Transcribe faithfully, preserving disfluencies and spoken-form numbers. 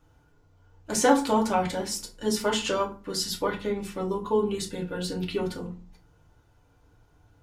A self-taught artist, his first job was as working for local newspapers in Kyoto.